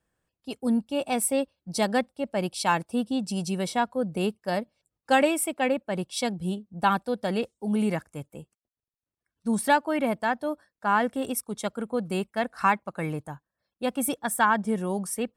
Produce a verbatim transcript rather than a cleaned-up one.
कि उनके ऐसे जगत के परीक्षार्थी की जीजीविषा को देखकर कड़े से कड़े परीक्षक भी दांतों तले उंगली रख देते। दूसरा कोई रहता तो काल के इस कुचक्र को देखकर खाट पकड़ लेता या किसी असाध्य रोग से